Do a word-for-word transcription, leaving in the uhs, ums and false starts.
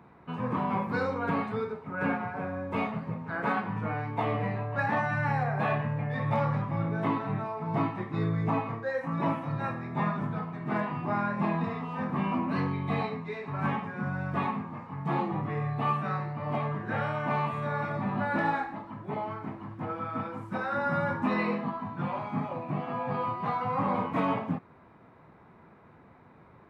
I fell right through the cracks, and I'm trying to get back. Before the good and I want to give it the best. Just nothing else, talking about violation. Like again, get my turn. Moving some more, learn some, but I won't hesitate no more, no, no.